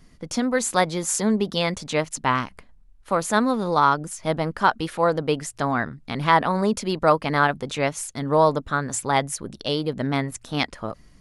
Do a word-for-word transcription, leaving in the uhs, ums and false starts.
the timber sledges soon began to drift back, for some of the logs had been cut before the big storm and had only to be broken out of the drifts and rolled upon the sleds with the aid of the men's cant hook.